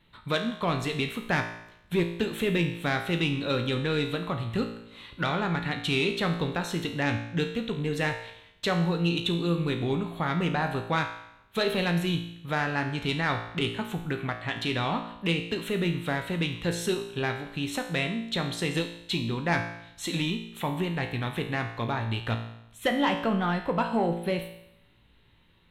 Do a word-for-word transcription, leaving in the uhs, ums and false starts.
vẫn còn diễn biến phức tạp. Việc tự phê bình và phê bình ở nhiều nơi vẫn còn hình thức. Đó là mặt hạn chế trong công tác xây dựng Đảng được tiếp tục nêu ra trong Hội nghị Trung ương mười bốn khóa mười ba vừa qua. Vậy phải làm gì và làm như thế nào để khắc phục được mặt hạn chế đó, để tự phê bình và phê bình thật sự là vũ khí sắc bén trong xây dựng chỉnh đốn Đảng? Sĩ Lý, phóng viên Đài Tiếng nói Việt Nam có bài đề cập. Dẫn lại câu nói của Bác Hồ về